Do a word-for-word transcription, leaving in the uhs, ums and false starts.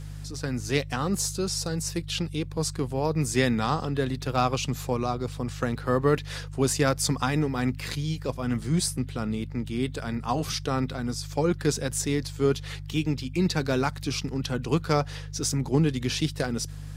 Es ist ein sehr ernstes Science-Fiction-Epos geworden, sehr nah an der literarischen Vorlage von Frank Herbert, wo es ja zum einen um einen Krieg auf einem Wüstenplaneten geht, einen Aufstand eines Volkes erzählt wird gegen die intergalaktischen Unterdrücker. Es ist im Grunde die Geschichte eines